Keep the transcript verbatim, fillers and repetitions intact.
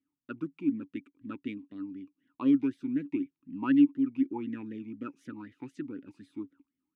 ꯑꯗꯨꯛꯀꯤ ꯃꯇꯤꯛ ꯃꯇꯦꯡ ꯄꯥꯡꯂꯤ꯫ ꯑꯗꯨꯗꯁꯨ ꯅꯠꯇꯦ, ꯃꯅꯤꯄꯨꯔꯒꯤ ꯑꯣꯏꯅ ꯂꯩꯔꯤꯕ ꯁꯉꯥꯏ ꯐꯦꯁꯇꯤꯚꯦꯜ ꯑꯁꯤꯁꯨ